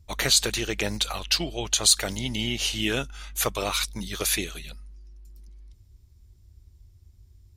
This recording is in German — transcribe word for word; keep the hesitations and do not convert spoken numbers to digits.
Orchesterdirigent Arturo Toscanini hier verbrachten ihre Ferien.